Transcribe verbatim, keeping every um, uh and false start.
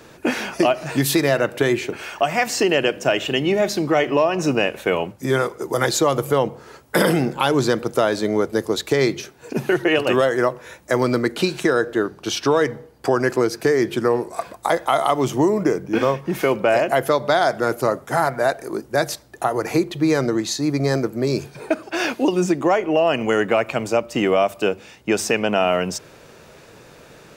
I, You've seen Adaptation. I have seen Adaptation, and you have some great lines in that film. You know, when I saw the film, I was empathizing with Nicolas Cage. Really? Right, you know, and when the McKee character destroyed poor Nicolas Cage, you know, I, I, I was wounded, you know. You felt bad? I, I felt bad, and I thought, God, that that's I would hate to be on the receiving end of me. Well, there's a great line where a guy comes up to you after your seminar and